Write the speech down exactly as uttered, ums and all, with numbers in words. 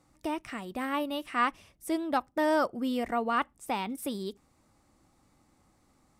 แก้ไขได้นะคะซึ่งดร.วีรวัฒน์แสนศรี